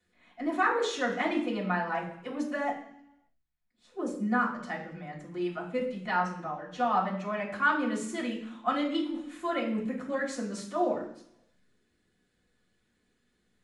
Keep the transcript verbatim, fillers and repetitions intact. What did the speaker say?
And if I was sure of anything in my life, it was that he was not the type of man to leave a fifty thousand dollar job and join a communist city on an equal footing with the clerks in the stores.